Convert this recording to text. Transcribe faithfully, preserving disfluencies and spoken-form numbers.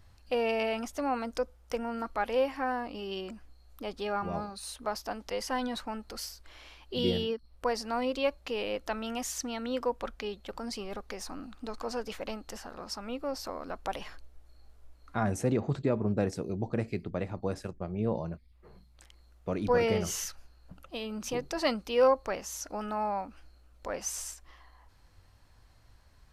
Eh, en este momento tengo una pareja y ya Wow, llevamos bastantes años juntos. bien. Y pues no diría que también es mi amigo porque yo considero que son dos cosas diferentes a los amigos o la pareja. Ah, en serio, justo te iba a preguntar eso. ¿Vos crees que tu pareja puede ser tu amigo o no? ¿Por, y por qué no? Pues en cierto sentido pues uno pues